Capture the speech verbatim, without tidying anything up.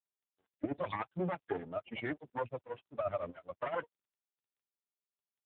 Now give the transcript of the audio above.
Je to háklivá téma, čiže je to možno trošku na hrane. Ale práve